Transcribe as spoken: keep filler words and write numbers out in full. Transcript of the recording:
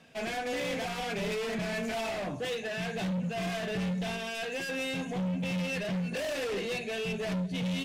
செய்த கந்தருக்காகவே முன்பிறந்து எங்கள் கட்சி